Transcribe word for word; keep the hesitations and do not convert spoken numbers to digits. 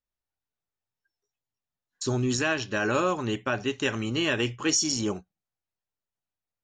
Son usage d'alors n'est pas déterminé avec précision.